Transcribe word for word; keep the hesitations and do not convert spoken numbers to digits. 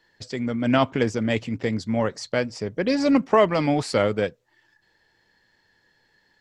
The monopolies are making things more expensive, but isn't a problem also that